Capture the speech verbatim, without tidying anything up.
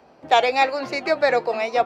Estaré en algún sitio, pero con ella